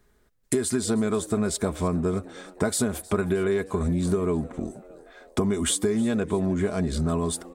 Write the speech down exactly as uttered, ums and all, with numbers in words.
Jestli se mi roztrhne skafandr, tak jsem v prdeli jako hnízdo roupů. To mi už stejně nepomůže ani znalost